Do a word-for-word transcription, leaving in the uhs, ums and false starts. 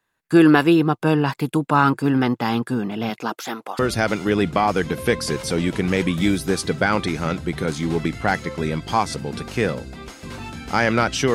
Kylmä viima pöllähti tupaan kylmentäen kyyneleet lapsen poskessa. Haven't really bothered to fix it, so you can maybe use this to bounty hunt because you will be practically impossible to kill. I am not sure